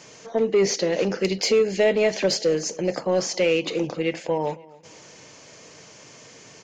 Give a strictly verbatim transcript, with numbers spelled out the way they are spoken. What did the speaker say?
The Phantom booster included two vernier thrusters and the core stage included four.